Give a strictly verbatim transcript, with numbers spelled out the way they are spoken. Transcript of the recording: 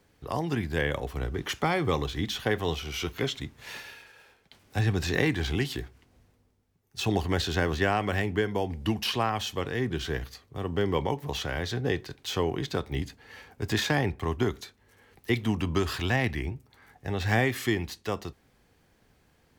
een ander idee over hebben. Ik spui wel eens iets, geef wel eens een suggestie. Hij zei, maar het is Ede, een liedje. Sommige mensen zeiden wel eens, ja, maar Henk Bemboom doet slaafs wat Ede zegt. Waarop Bemboom ook wel zei, hij zei, nee, t- zo is dat niet. Het is zijn product. Ik doe de begeleiding. En als hij vindt dat het